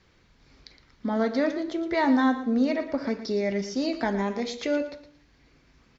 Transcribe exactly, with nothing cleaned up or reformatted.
молодежный чемпионат мира по хоккею россия канада счет